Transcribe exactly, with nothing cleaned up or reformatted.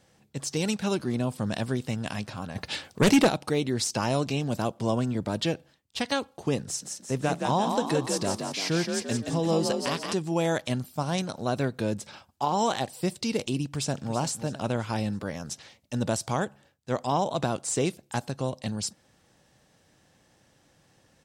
It's Danny Pellegrino from Everything Iconic. Ready to upgrade your style game without blowing your budget? Check out Quince. They've got, They've got all, all the good, good stuff, stuff shirts, shirts and polos, polos activewear, and fine leather goods, all at fifty to eighty percent less than other high-end brands. And the best part? They're all about safe, ethical, and responsible.